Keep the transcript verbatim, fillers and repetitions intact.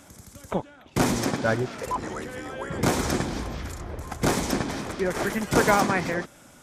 Dude, I freaking forgot my hair.